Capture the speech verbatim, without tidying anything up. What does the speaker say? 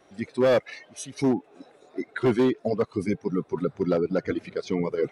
victoire. S'il faut crever, on doit crever pour, le, pour, la, pour la, la qualification au Madrid.